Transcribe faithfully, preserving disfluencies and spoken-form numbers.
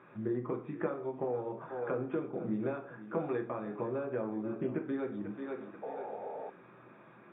美國之間嗰個緊張局面咧，今個禮拜嚟講咧就變得比較嚴。